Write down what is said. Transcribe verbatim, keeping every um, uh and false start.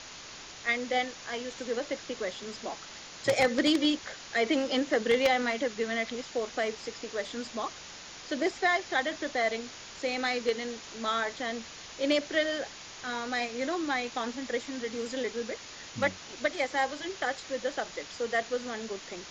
and then I used to give a sixty questions mock. So every week, I think in February, I might have given at least four, five, sixty questions mock. So this way I started preparing. Same I did in March, and in April, uh, my you know my concentration reduced a little bit. But but yes, I was in touch with the subject, so that was one good thing.